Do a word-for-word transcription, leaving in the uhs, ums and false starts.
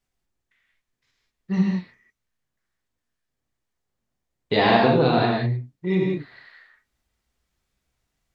Dạ đúng rồi.